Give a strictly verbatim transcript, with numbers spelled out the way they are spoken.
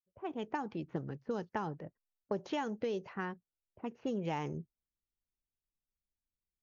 太太到底怎么做到的？我这样对他，他竟然